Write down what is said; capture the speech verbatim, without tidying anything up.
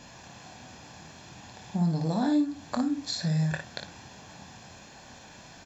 онлайн концерт